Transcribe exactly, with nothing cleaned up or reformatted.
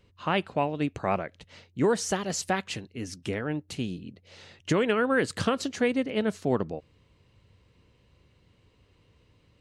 high-quality product. Your satisfaction is guaranteed. Join Armor is concentrated and affordable.